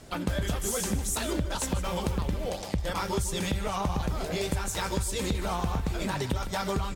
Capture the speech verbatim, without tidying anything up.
And baby, love the way you move, salute, that's what the whole war. Them a go see me raw, haters ya go see me raw. Inna the club ya go run.